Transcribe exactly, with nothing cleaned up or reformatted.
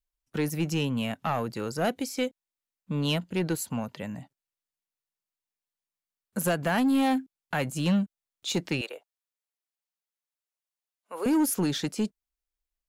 Произведение аудиозаписи не предусмотрены. Задание один точка четыре. Вы услышите